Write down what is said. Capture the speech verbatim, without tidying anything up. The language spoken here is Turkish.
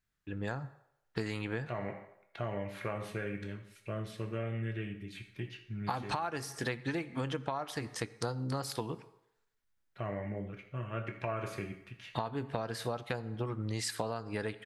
Diyelim ya. Dediğin gibi. Tamam. Tamam, Fransa'ya gidelim. Fransa'da nereye gidecektik? Abi Müze. Paris direkt direkt önce Paris'e gitsek lan nasıl olur? Tamam, olur. Ha, hadi Paris'e gittik. Abi Paris varken dur Nice falan gerek